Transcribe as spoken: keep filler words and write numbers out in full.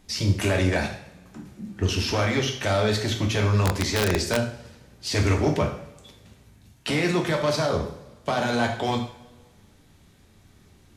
sin claridad. Los usuarios, cada vez que escuchan una noticia de esta, se preocupan. ¿Qué es lo que ha pasado? Para la con